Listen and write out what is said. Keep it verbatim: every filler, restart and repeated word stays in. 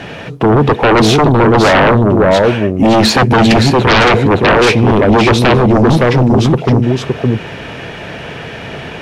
toda a coleção do álbum, álbum e C Ds de vitrola, vitrola, e eu gostava, eu gostava de música como música como